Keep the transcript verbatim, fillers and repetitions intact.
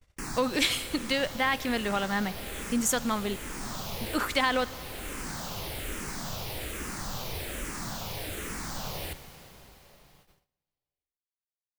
Och du, det här kan väl du hålla med mig. Det är inte så att man vill... Usch, det här låter...